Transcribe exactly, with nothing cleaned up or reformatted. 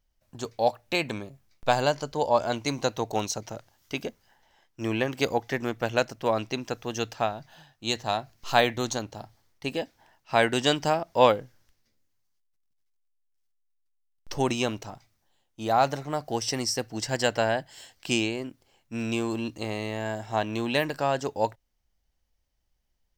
जो ऑक्टेट में पहला तत्व और अंतिम तत्व कौन सा था, ठीक है। न्यूलैंड के ऑक्टेट में पहला तत्व अंतिम तत्व जो था ये था हाइड्रोजन था, ठीक है, हाइड्रोजन था और थोरियम था। याद रखना क्वेश्चन इससे पूछा जाता है कि न्यू हाँ न्यूलैंड का जो